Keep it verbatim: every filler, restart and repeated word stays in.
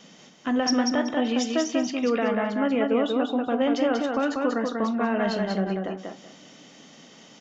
En l'esmentat registre s'inscriuran els mediadors la competència dels quals corresponga a la Generalitat.